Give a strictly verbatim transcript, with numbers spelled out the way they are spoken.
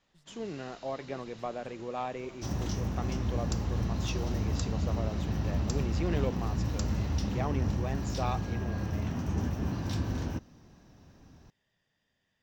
nessun organo che vada a regolare il comportamento, la conformazione che si possa fare al suo interno. Quindi sia un Elon Musk, che ha un'influenza enorme,